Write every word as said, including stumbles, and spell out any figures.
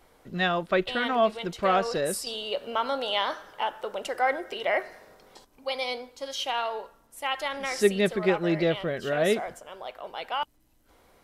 Now, if I turn and off we went the to process... Go see Mamma Mia at the Winter Garden Theater. Went into the show, sat down in our significantly seats or whatever, different, and the show right? starts, and I'm like, oh my god.